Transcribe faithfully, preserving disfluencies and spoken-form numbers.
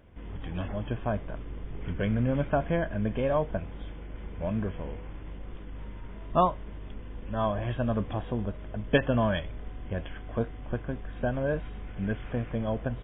You do not want to fight them. You bring the Numa stuff here, and the gate opens. Wonderful. Well, now here's another puzzle that's a bit annoying. You have to quick, quickly send this, and this thing opens.